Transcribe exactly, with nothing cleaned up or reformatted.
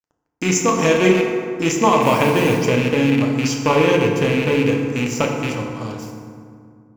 It's not having, it's not about having a champion, but inspire the champion that inside each of us.